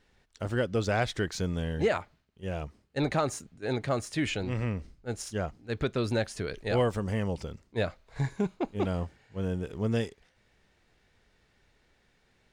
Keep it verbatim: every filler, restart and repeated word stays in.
I forgot those asterisks in there. Yeah. Yeah. In the cons in the Constitution. Mm-hmm. That's yeah. They put those next to it. Yeah. Or from Hamilton. Yeah. You know, when they, when they